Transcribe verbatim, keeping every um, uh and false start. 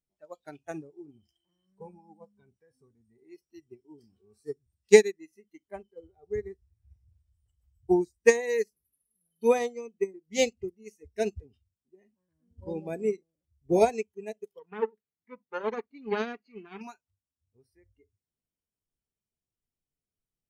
estaba cantando uno. ¿Cómo voy a cantar sobre de este de uno? O sea, quiere decir que canta a ver, usted es dueño del viento, dice, canten. Como maní, boani que no te formaba, que por aquí no hay nada. O sea que